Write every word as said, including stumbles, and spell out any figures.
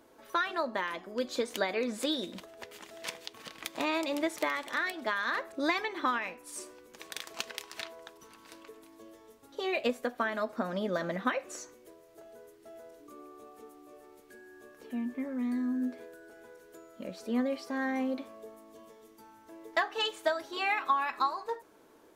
final bag, which is letter Z. And in this bag, I got lemon hearts. Here is the final pony, lemon hearts. Turn around. Here's the other side. Okay, so here are all the